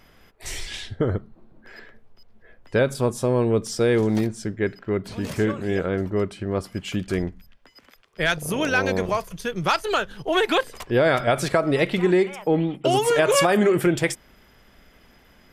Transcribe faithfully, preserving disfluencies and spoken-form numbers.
That's what someone would say who needs to get good. He killed me, I'm good, he must be cheating. Er hat so oh. lange gebraucht zu tippen. Warte mal, oh mein Gott! Ja, ja, er hat sich gerade in die Ecke gelegt, um... Also oh er hat zwei Minuten für den Text...